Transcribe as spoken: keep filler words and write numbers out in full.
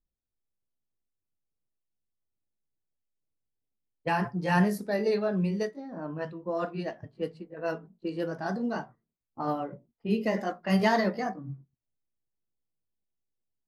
जा, जाने से पहले एक बार मिल लेते हैं, मैं तुमको और भी अच्छी अच्छी जगह चीजें बता दूंगा। और ठीक है, तब कहीं जा रहे हो क्या तुम?